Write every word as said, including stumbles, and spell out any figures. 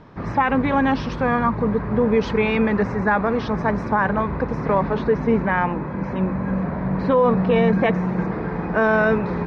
Stvarno bilo nešto što je onako da ubiješ vrijeme, da se zabaviš, ali sad je stvarno katastrofa što je svi znamo. Mislim, psovke, seks, uh,